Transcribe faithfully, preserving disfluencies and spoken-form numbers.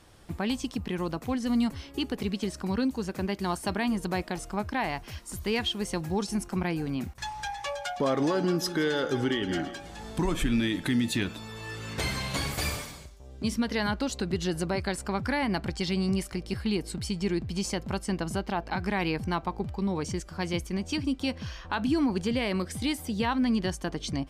политики, природопользованию и потребительскому рынку Законодательного собрания Забайкальского края, состоявшегося в Борзинском районе. Парламентское время. Профильный комитет. Несмотря на то, что бюджет Забайкальского края на протяжении нескольких лет субсидирует пятьдесят процентов затрат аграриев на покупку новой сельскохозяйственной техники, объемы выделяемых средств явно недостаточны.